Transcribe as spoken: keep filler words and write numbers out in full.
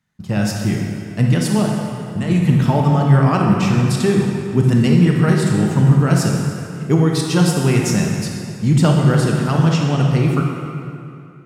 Cast Q. And guess what? Now you can call them on your auto insurance too, with the Name Your Price tool from Progressive. It works just the way it sounds. You tell Progressive how much you want to pay for